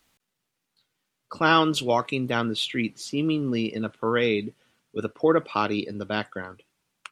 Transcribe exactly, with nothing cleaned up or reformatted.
Clowns walking down the street seemingly in a parade with a porta potty in the background.